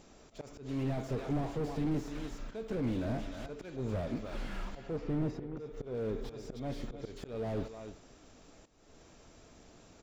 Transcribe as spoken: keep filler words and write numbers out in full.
această dimineață, cum a fost trimis către mine, către guvern, a fost trimis către C S M și către celelalte